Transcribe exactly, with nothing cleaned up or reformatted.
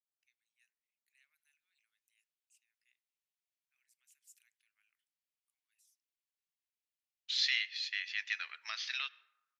que veían, creaban algo y lo vendían, sino que ahora es más abstracto el valor. ¿Cómo ves? Sí, sí, sí entiendo. Más en los